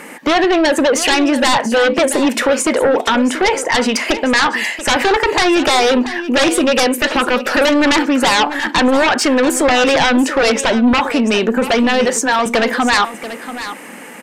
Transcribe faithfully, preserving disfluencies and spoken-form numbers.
The other thing that's a bit strange is that the bits that you've twisted all untwist as you take them out. So I feel like I'm playing a game, racing against the clock of pulling the nappies out and watching them slowly untwist, like mocking me because they know the smell's going to come out.